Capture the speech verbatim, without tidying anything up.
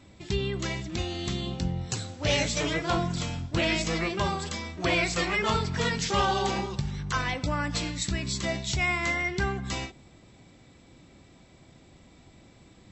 Be with me. Where's the remote? Where's the remote? Where's the remote control? I want to switch the channel.